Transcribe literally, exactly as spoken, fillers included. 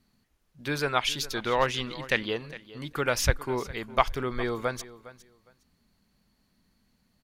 Deux anarchistes d'origine italienne, Nicola Sacco et Bartolomeo Vanzetti,